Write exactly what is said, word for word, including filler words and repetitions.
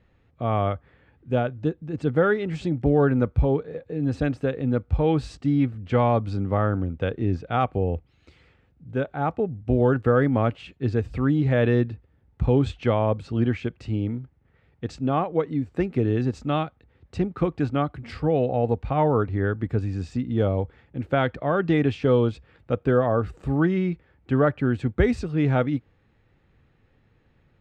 uh, that th- it's a very interesting board in the po in the sense that in the post Steve Jobs environment that is Apple, the Apple board very much is a three-headed post Jobs leadership team. It's not what you think it is. It's not. Tim Cook does not control all the power here because he's a C E O. In fact, our data shows that there are three directors who basically have e-